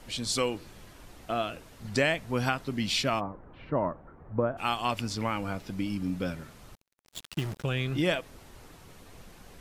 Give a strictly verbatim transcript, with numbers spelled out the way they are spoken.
So uh, Dak will have to be sharp, sharp, but our offensive line will have to be even better. Just keep them clean. Yep.